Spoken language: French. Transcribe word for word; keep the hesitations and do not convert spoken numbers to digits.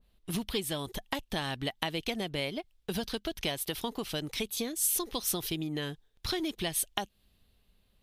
vous présente À table avec Annabelle, votre podcast francophone chrétien cent pour cent féminin. Prenez place à